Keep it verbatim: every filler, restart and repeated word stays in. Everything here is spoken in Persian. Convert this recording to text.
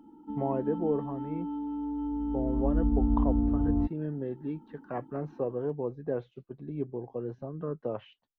مائده برهانی به عنوان کاپیتان تیم ملی که قبلا سابقه بازی در سوپرلیگ بلغارستان را داشت